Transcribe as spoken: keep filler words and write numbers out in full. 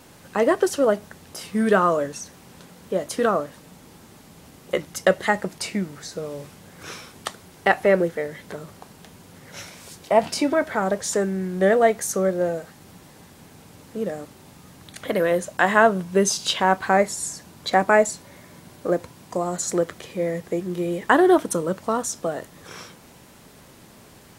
I got this for like two dollars. Yeah, two dollars. A, a pack of two, so at Family Fair though. I have two more products and they're like sort of, you know. Anyways, I have this Chap Ice, Chap Ice lip gloss, lip care thingy. I don't know if it's a lip gloss, but